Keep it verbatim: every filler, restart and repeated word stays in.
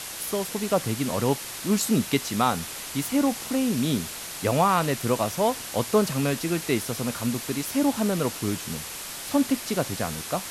소비가 되긴 어려울 수는 있겠지만 이 세로 프레임이 영화 안에 들어가서 어떤 장면을 찍을 때 있어서는 감독들이 세로 화면으로 보여주는 선택지가 되지 않을까?